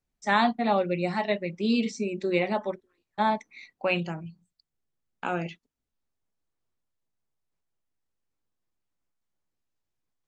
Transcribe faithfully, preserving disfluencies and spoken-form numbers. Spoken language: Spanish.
interesante, ¿la volverías a repetir si tuvieras la oportunidad? Cuéntame. A ver.